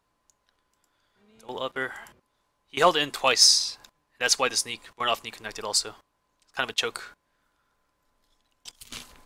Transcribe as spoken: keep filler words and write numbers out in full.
Double upper. He held it in twice. That's why the sneak weren't off knee connected also. It's kind of a choke.